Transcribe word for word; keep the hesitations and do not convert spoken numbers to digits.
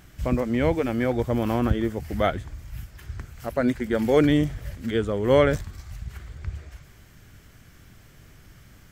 Upande wa miogo na miogo kama unaona ilivyokubali. Hapa ni Kigamboni, Geza Ulole.